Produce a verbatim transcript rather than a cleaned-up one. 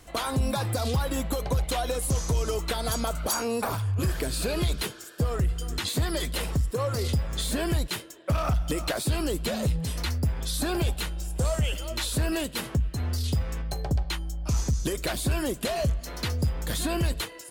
Banga tamwali koko twale sokolo kana mapanga. Lika shimmick story, shimmick story, shimmick. Lika shimmick, shimmick story, shimmick. Lika shimmick, shimmick.